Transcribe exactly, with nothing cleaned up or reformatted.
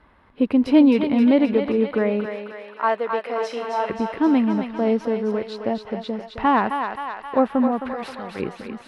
He continued immitigably grave, either because he thought it becoming in a place over which death had just passed, or for more personal reasons.